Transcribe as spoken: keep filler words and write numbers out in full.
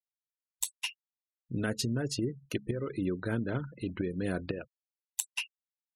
Naci naci kipito i Uganda i dwe me adek.